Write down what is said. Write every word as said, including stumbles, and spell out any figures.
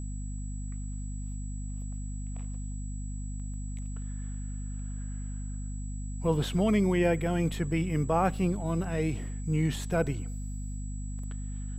Well, this morning we are going to be embarking on a new study.